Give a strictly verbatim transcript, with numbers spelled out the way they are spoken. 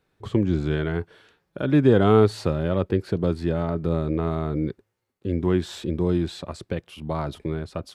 Costumo dizer, né, a liderança, ela tem que ser baseada na em dois em dois aspectos básicos, né, satis